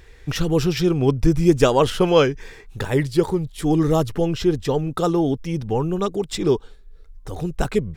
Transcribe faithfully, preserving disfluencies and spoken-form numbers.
ধ্বংসাবশেষের মধ্যে দিয়ে যাওয়ার সময় গাইড যখন চোল রাজবংশের জমকালো অতীত বর্ণনা করছিল, তখন তাকে